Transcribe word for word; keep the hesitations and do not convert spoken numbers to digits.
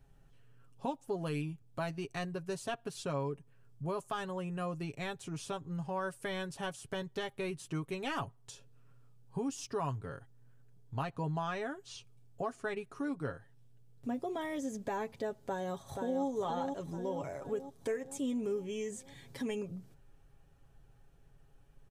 Hopefully, by the end of this episode, we'll finally know the answer to something horror fans have spent decades duking out. Who's stronger, Michael Myers or Freddy Krueger? Michael Myers is backed up by a whole lot of lore, with thirteen movies coming